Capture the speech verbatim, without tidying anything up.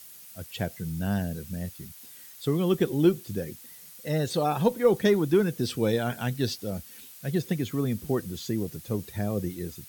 of chapter nine of Matthew. So we're going to look at Luke today. And so I hope you're okay with doing it this way. I, I just uh, I just think it's really important to see what the totality is, the